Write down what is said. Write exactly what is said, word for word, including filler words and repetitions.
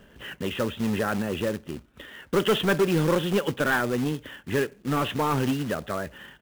Nejsou s ním žádné žerty. Proto jsme byli hrozně otráveni, že nás má hlídat, ale